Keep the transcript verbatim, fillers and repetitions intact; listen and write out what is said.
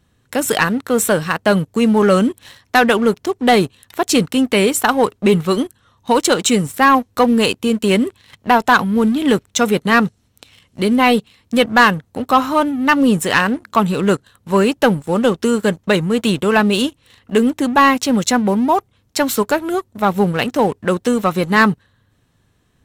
Các dự án cơ sở hạ tầng quy mô lớn tạo động lực thúc đẩy phát triển kinh tế xã hội bền vững, hỗ trợ chuyển giao công nghệ tiên tiến, đào tạo nguồn nhân lực cho Việt Nam. Đến nay, Nhật Bản cũng có hơn năm nghìn dự án còn hiệu lực với tổng vốn đầu tư gần bảy mươi tỷ đô la Mỹ, đứng thứ ba trên một trăm bốn mươi mốt trong số các nước và vùng lãnh thổ đầu tư vào Việt Nam.